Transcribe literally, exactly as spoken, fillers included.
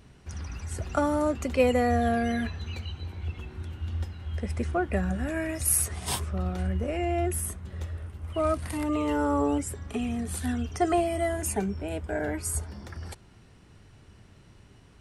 So all together fifty-four dollars for this, four panels and some tomatoes, some peppers.